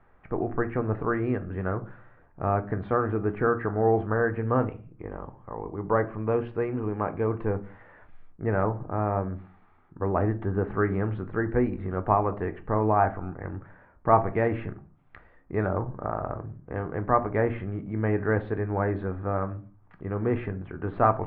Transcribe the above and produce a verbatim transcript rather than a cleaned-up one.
but we'll preach on the three M's, you know. Uh, concerns of the church are morals, marriage, and money, you know. Or we break from those themes, we might go to, you know, um, related to the three M's, the three P's, you know, politics, pro-life, and, and propagation. You know, uh, and, and propagation, you, you may address it in ways of, um, you know, missions or discipleship.